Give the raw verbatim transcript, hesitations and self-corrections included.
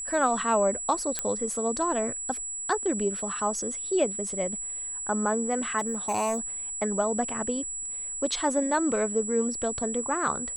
Colonel Howard also told his little daughter of other beautiful houses he had visited, among them Haddon Hall and Welbeck Abbey, which has a number of the rooms built underground.